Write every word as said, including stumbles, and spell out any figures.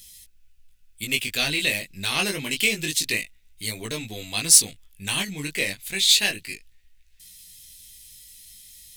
இன்னைக்கு காலையில நாலரை மணிக்கே எந்திரிச்சிட்டேன். என் உடம்பும் மனசும் நாள் முழுக்க ஃப்ரெஷ்ஷா இருக்கு.